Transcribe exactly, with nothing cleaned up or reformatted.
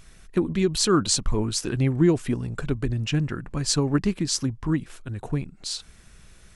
It would be absurd to suppose that any real feeling could have been engendered by so ridiculously brief an acquaintance.